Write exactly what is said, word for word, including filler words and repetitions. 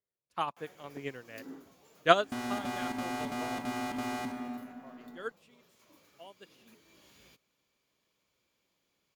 topic on the internet. Does pineapple belong to sheep? Are they dirt sheep? All the sheep?